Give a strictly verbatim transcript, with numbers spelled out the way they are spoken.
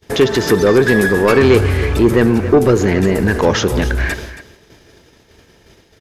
Češće su Beograđani govorili idem u bazene na Košutnjak.